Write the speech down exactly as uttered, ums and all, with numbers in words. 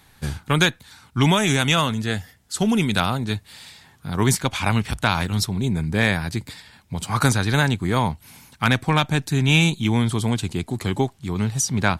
네. 그런데 루머에 의하면 이제 소문입니다. 이제 로빈스키가 바람을 폈다 이런 소문이 있는데 아직 뭐 정확한 사실은 아니고요. 아내 폴라 패튼이 이혼 소송을 제기했고 결국 이혼을 했습니다.